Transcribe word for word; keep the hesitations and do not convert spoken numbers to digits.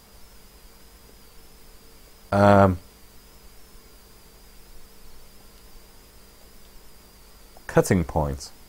Um, cutting point.